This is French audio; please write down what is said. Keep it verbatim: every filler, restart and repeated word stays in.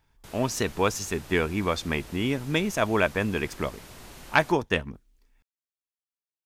On ne sait pas si cette théorie va se maintenir, mais ça vaut la peine de l'explorer. À court terme,